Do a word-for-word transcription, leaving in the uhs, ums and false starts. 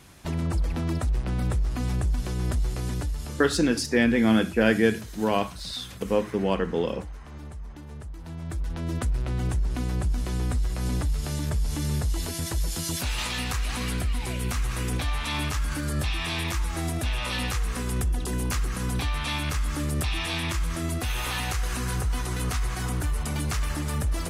The person is standing on a jagged rocks above the water below.